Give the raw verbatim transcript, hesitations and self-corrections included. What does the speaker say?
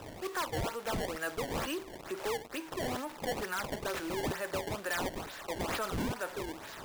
O tabuado da morena do Guri ficou pequeno por nada das leis redocondráticas, ocasionada pelo